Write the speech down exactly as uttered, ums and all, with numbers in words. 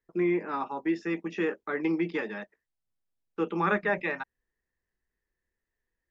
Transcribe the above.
अपनी हॉबी से कुछ अर्निंग भी किया जाए। तो तुम्हारा क्या कहना